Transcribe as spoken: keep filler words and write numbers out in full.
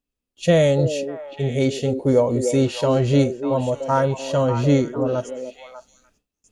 Change in Haitian Creole. You say changer. One more time, changer. One last time.